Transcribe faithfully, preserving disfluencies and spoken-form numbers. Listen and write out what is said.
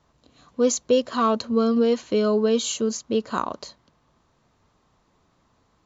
We speak out when we feel we should speak out.